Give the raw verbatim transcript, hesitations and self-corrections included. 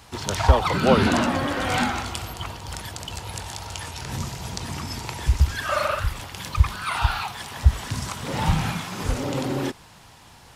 Is herself a warrior.